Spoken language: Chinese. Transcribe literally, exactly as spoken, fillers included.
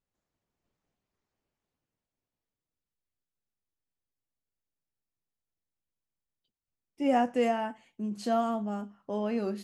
对呀，对呀，你知道吗？我有